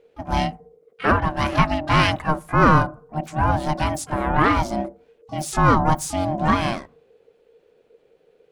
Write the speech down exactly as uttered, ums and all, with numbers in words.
Out of a heavy bank of fog which rose against the horizon, he saw what seemed land.